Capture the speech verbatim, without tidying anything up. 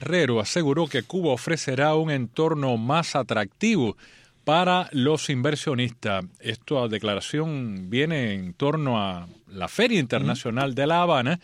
Herrero aseguró que Cuba ofrecerá un entorno más atractivo para los inversionistas. Esta declaración viene en torno a la Feria Internacional de La Habana,